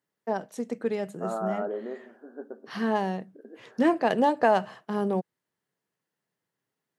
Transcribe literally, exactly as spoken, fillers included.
が、ついてくるやつああ、あですね。れね。はい。なんかなんか、あの